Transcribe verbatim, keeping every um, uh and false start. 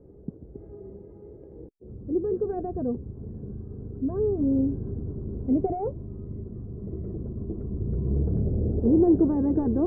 अली बोल को bye bye करो, बाय अली करो, अली बोल को बाय बाय कर दो।